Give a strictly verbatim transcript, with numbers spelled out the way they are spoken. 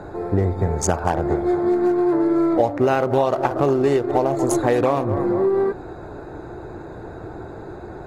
lekin zahardek. Otlar bor aqlli, qolasiz hayron.